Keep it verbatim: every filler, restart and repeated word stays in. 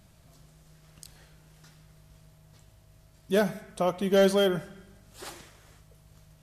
Yeah, talk to you guys later.